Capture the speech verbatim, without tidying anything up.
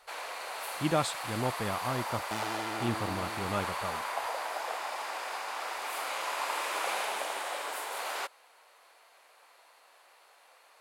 Hidas ja nopea aika, informaation aikataulu.